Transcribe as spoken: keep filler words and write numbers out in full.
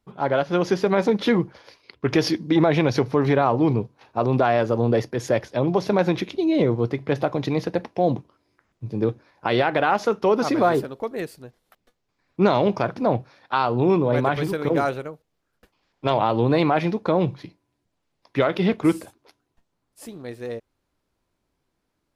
A graça é você ser mais antigo. Porque, se, imagina, se eu for virar aluno, aluno da E S A, aluno da SpaceX, eu não vou ser mais antigo que ninguém, eu vou ter que prestar continência até pro pombo. Entendeu? Aí a graça toda ah, se mas vai. Isso é no começo, né? Não, claro que não. Aluno é a imagem do cão. Mas depois você não engaja, não? Não, aluno é a imagem do cão, filho. Pior que recruta. Sim, mas é...